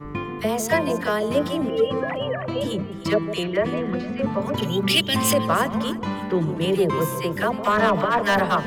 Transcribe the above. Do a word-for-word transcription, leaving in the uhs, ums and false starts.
पैसा निकालने की मीटिंग थी। जब टेलर ने मुझसे बहुत रूखेपन से बात की तो मेरे गुस्से का पारा पार न रहा।